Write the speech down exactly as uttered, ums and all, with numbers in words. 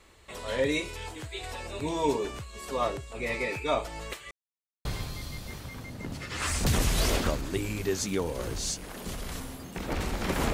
Ready? Good. This one. Okay, okay, go. The lead is yours.